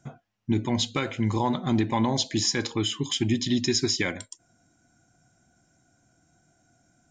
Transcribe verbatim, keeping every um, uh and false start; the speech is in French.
ne pense pas qu'une grande indépendance puisse être source d'utilité sociale.